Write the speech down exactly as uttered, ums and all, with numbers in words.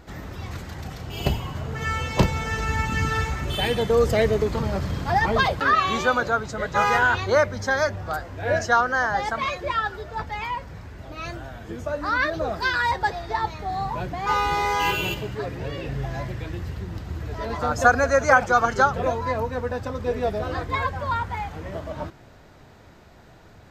side हटो side हटो तुम पीछे मत जाओ पीछे मत जाओ क्या ये पीछे है पीछे आओ ना सम सर ने दे दिया हट जाओ हट जाओ हो गया हो गया बेटा चलो दे दिया